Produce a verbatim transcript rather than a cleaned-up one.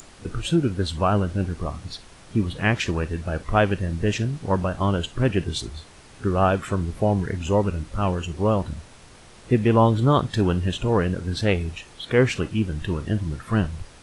the pursuit of this violent enterprise, he was actuated by private ambition or by honest prejudices, derived from the former exorbitant powers of royalty. It belongs not to an historian of his age, scarcely even to an intimate friend,